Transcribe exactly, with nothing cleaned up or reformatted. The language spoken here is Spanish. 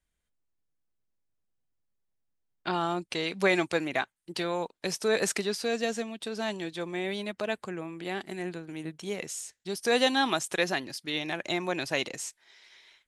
Ah, ok. Bueno, pues mira, yo estuve, es que yo estuve allá hace muchos años. Yo me vine para Colombia en el dos mil diez. Yo estuve allá nada más tres años, viví en, Ar- en Buenos Aires.